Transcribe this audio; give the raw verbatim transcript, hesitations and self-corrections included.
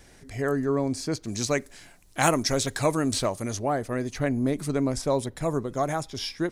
Repair your own system, just like Adam tries to cover himself and his wife. All right, they try and make for themselves a cover, but God has to strip